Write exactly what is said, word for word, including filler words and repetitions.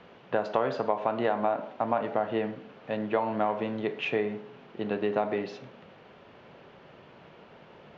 There are stories about Fandi Ahmad, Ahmad Ibrahim, and Yong Melvin Yik Chye in the database.